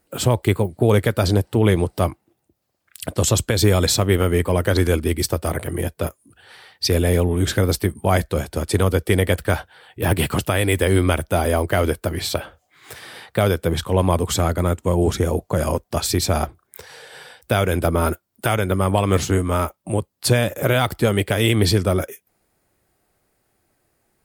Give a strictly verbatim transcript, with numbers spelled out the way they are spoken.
shokki, kun kuuli, ketä sinne tuli, mutta tuossa spesiaalissa viime viikolla käsiteltiinkin sitä tarkemmin, että siellä ei ollut yksinkertaisesti vaihtoehtoa, että siinä otettiin ne, ketkä jääkiekosta eniten ymmärtää ja on käytettävissä, käytettävissä lomautuksen aikana, että voi uusia ukkoja ottaa sisään täydentämään, täydentämään valmennusryhmää, mutta se reaktio, mikä ihmisiltä